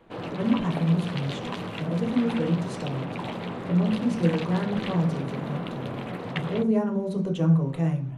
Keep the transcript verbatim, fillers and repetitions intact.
When the packing was finished and everything was ready to start, the monkeys gave a grand party for the captain, and all the animals of the jungle came.